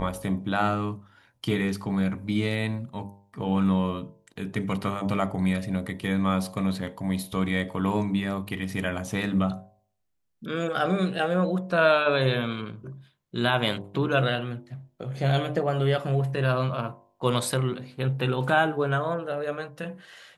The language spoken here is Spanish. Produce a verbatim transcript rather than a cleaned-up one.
más templado, quieres comer bien o, o no eh, te importa tanto la comida, sino que quieres más conocer como historia de Colombia o quieres ir a la selva. Mm, A mí, a mí me gusta em, la aventura realmente. Pero generalmente cuando viajo me gusta ir a, a conocer gente local, buena onda, obviamente.